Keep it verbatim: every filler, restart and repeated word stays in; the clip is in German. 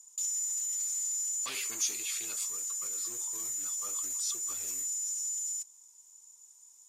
Euch wünsche ich viel Erfolg bei der Suche nach euren Superhelden.